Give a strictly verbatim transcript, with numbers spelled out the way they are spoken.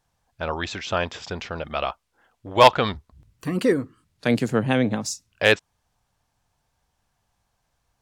and a research scientist intern at Meta. Welcome. Thank you. Thank you for having us. It's